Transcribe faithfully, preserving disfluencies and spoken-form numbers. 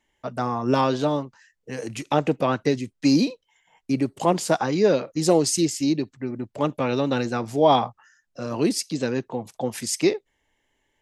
dans l'argent euh, du, entre parenthèses du pays et de prendre ça ailleurs. Ils ont aussi essayé de, de, de prendre, par exemple, dans les avoirs euh, russes qu'ils avaient conf, confisqués